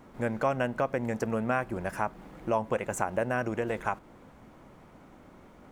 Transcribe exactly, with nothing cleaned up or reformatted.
เงินก้อนนั้นก็เป็นเงินจำนวนมากอยู่นะครับลองเปิดเอกสารด้านหน้าดูได้เลยครับ